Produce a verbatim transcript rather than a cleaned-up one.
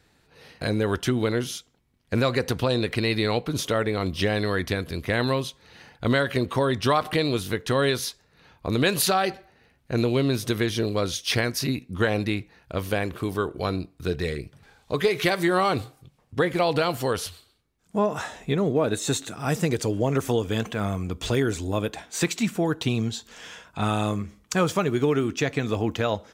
And there were two winners. And they'll get to play in the Canadian Open starting on January tenth in Camrose. American Corey Dropkin was victorious on the men's side. And the women's division was Chancey Grandy of Vancouver won the day. Okay, Kev, you're on. Break it all down for us. Well, you know what? It's just, I think it's a wonderful event. Um, the players love it. sixty-four teams. Um, it was funny. We go to check into the hotel.